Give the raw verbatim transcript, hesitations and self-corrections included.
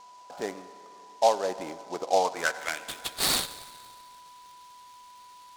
already with all the advantages.